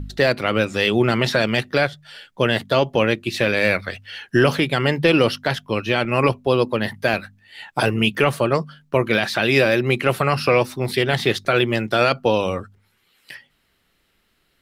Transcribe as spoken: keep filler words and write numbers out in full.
a través de una mesa de mezclas conectado por X L R. Lógicamente los cascos ya no los puedo conectar al micrófono porque la salida del micrófono solo funciona si está alimentada por